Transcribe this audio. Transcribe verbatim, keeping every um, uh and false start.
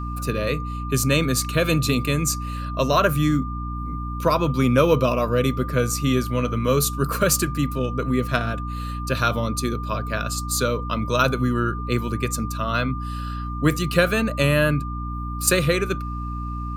today. His name is Kevin Jenkins. A lot of you probably know about already because he is one of the most requested people that we have had to have onto the podcast. So I'm glad that we were able to get some time with you, Kevin, and say hey to the